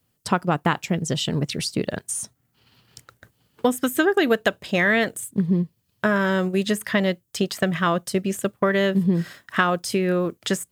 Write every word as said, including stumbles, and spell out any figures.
talk about that transition with your students? Well, specifically with the parents, mm-hmm. um, we just kind of teach them how to be supportive, mm-hmm. how to just